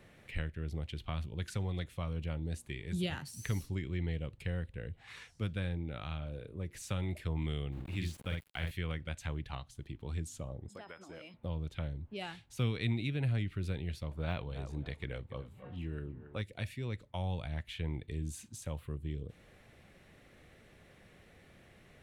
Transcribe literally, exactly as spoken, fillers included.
character as much as possible. Like someone like Father John Misty is yes. a completely made up character. But then uh, like Sun Kil Moon, he's like, I feel like that's how he talks to people, his songs. Like Definitely. That's it all the time. Yeah. So, and even how you present yourself that way is indicative of your, like, I feel like all action is self-revealing.